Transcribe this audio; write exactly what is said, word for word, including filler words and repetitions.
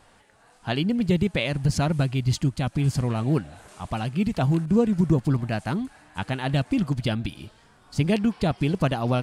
Hal ini menjadi P R besar bagi Disduk Capil Serolangun, apalagi di tahun dua ribu dua puluh mendatang akan ada Pilgub Jambi. Sehingga Dukcapil pada awal